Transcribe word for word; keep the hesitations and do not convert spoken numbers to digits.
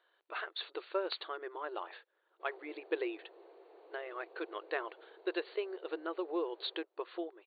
Perhaps for the first time in my life, I really believed, nay, I could not doubt, that a thing of another world stood before me.